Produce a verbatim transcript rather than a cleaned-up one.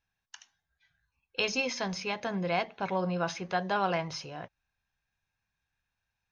És llicenciat en Dret per la Universitat de València.